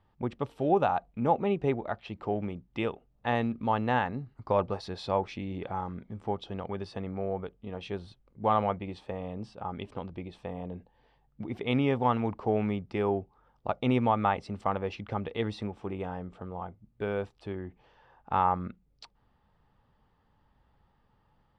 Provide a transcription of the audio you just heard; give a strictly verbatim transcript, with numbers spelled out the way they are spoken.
which before that, not many people actually called me Dill. And my nan, God bless her soul, she um, unfortunately not with us anymore, but you know, she was one of my biggest fans, um, if not the biggest fan. And if anyone would call me Dill, like any of my mates in front of her, she'd come to every single footy game from like birth to, um,